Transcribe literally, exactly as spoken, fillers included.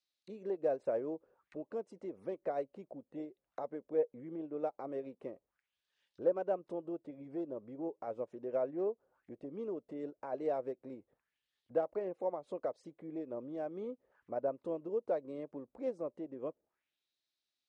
illégal ça yo pour quantité vingt cailles qui coûtait à peu près huit mille dollars américains. Les madame Tondo est arrivé dans le bureau agent fédéral yo, yo te mis hôtel aller avec lui. D'après information qui a circulé dans Miami, madame Tondo t'a gagné pour le présenter devant